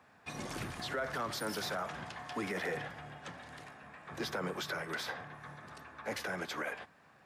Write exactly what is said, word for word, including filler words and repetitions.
Stratcom sends us out. We get hit. This time it was Tigris. Next time it's Red.